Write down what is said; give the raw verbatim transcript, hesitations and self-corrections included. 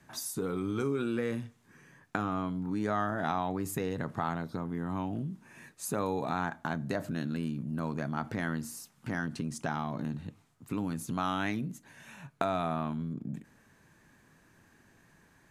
Absolutely. Um, we are, I always say it, a product of your home. So I, I definitely know that my parents' parenting style influenced mine. Um,